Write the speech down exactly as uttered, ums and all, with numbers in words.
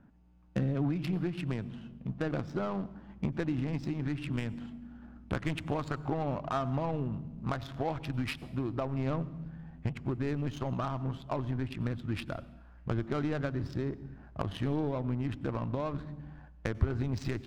é, o I de investimentos, integração, inteligência e investimentos, para que a gente possa, com a mão mais forte do, do, da União, a gente poder nos somarmos aos investimentos do Estado. Mas eu quero lhe agradecer ao senhor, ao ministro Lewandowski, é, pelas iniciativas